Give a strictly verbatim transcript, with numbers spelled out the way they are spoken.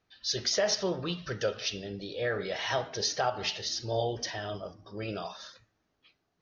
Successful wheat production in the area helped establish the small town of Greenough.